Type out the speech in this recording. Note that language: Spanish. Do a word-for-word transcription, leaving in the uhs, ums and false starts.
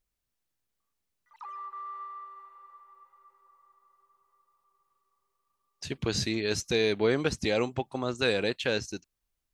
Sí, pues sí, este, voy a investigar un poco más de derecha, este,